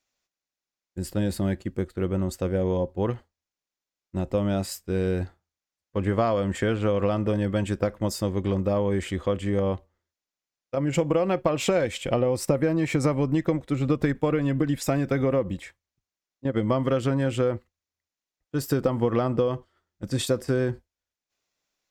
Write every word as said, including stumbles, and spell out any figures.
Więc to nie są ekipy, które będą stawiały opór. Natomiast y, spodziewałem się, że Orlando nie będzie tak mocno wyglądało, jeśli chodzi o tam już obronę P A L sześć, ale o stawianie się zawodnikom, którzy do tej pory nie byli w stanie tego robić. Nie wiem, mam wrażenie, że wszyscy tam w Orlando jacyś tacy